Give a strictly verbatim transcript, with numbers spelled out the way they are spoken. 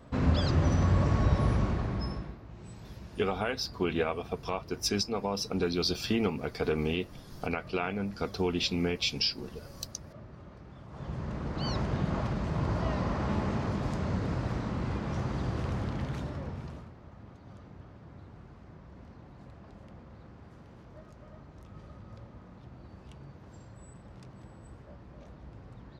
Ihre Highschool-Jahre verbrachte Cisneros an der Josephinum Academy, einer kleinen katholischen Mädchenschule.